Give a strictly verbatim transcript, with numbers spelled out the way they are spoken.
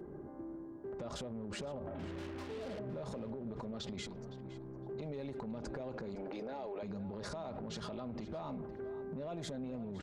אתה עכשיו מאושר? לא יכול לגור בקומה שלישית. אם יהיה לי קומת קרקע עם גינה, אולי גם בריכה, כמו שחלמתי פעם, נראה לי שאני אהיה מאושר.